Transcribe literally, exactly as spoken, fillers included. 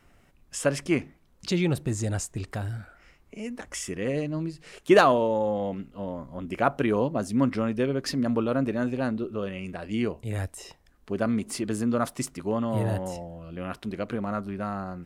Σ' αρέσκει. Και εκείνος παίζει ένα στυλ. Εντάξει ρε, νομίζω. Κοίτα, ο Ντικάπριο μαζί με τον Τζόνι Ντεπ έπαιξε μια πολύ ωραία ταινία το ενενήντα δύο. Που ήταν μητσί, έπαιζε τον αυτιστικό, ο Λεωνάρντο Ντικάπριο, η μάνα του ήταν